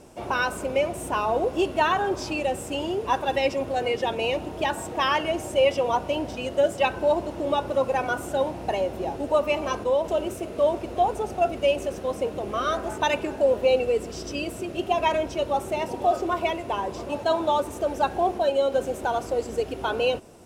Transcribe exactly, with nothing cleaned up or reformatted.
passe mensal e garantir, assim, através de um planejamento, que as calhas sejam atendidas de acordo com uma programação prévia. O governador solicitou que todas as providências fossem tomadas para que o convênio existisse e que a garantia do acesso fosse uma realidade. Então, nós estamos acompanhando as instalações dos equipamentos.